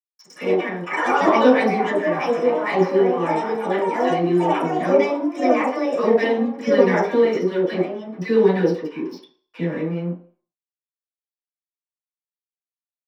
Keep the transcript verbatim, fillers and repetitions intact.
And um, I think I do prefer actually. I do like windows and I do like windows. Open because like naturally is there like do the windows diffused. You know what I mean?